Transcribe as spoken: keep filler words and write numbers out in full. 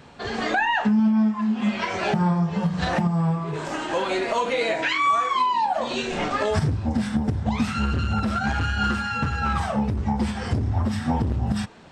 Okay, R E E P O.